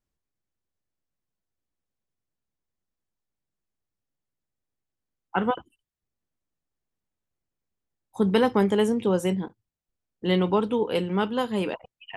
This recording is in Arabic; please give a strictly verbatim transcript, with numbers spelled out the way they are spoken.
عارفه، خد بالك ما انت لازم توازنها، لانه برضو المبلغ هيبقى